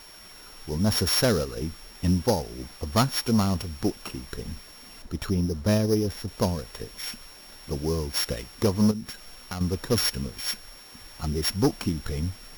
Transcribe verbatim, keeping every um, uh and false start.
will necessarily involve a vast amount of bookkeeping between the various authorities, the world state government and the customers, and this bookkeeping